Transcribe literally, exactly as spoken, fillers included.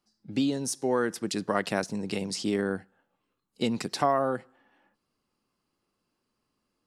beIN Sports, which is broadcasting the games here in Qatar.